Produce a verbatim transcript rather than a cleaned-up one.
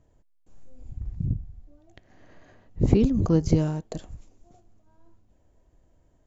фильм гладиатор